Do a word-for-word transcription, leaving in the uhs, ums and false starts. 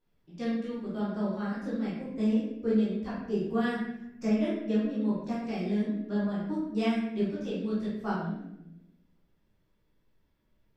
Trơn tru của toàn cầu hóa thương mại quốc tế của những thập kỷ qua, trái đất giống như một trang trại lớn và mọi quốc gia đều có thể mua thực phẩm